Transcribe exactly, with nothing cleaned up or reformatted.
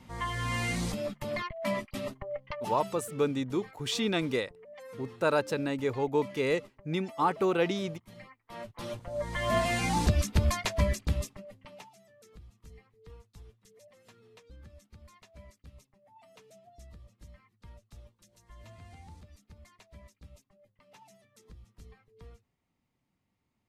ವಾಪಸ್ ಬಂದಿದ್ದು ಖುಷಿ ನಂಗೆ. ಉತ್ತರ ಚೆನ್ನೈಗೆ ಹೋಗೋಕ್ಕೆ ನಿಮ್ ಆಟೋ ರೆಡಿ ಇದ್ಯಾ?